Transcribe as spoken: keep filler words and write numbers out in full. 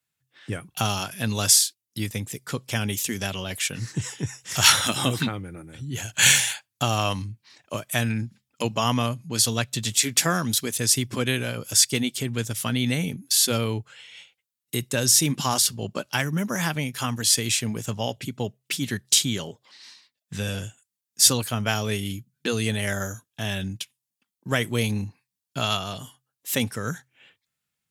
Yeah. Uh, unless you think that Cook County threw that election. um, no comment on that. Yeah. Um, and Obama was elected to two terms with, as he put it, a, a skinny kid with a funny name. So it does seem possible. But I remember having a conversation with, of all people, Peter Thiel, the Silicon Valley billionaire and right-wing uh, thinker,